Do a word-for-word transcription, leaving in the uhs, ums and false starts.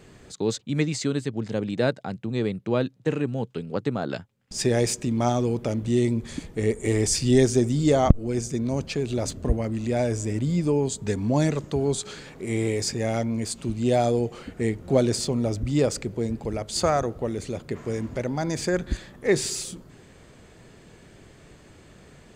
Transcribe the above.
y mediciones de vulnerabilidad ante un eventual terremoto en Guatemala. Se ha estimado también eh, eh, si es de día o es de noche las probabilidades de heridos, de muertos, eh, se han estudiado eh, cuáles son las vías que pueden colapsar o cuáles las que pueden permanecer. Es